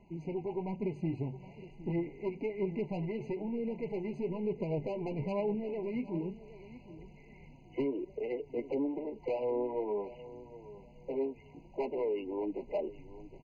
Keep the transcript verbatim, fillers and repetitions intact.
y ser un poco más preciso. Eh, el, que, el que fallece, uno de los que fallece, ¿dónde estaba? ¿Estaba manejaba uno de los vehículos? Sí, eh, están involucrados tres, cuatro vehículos en total.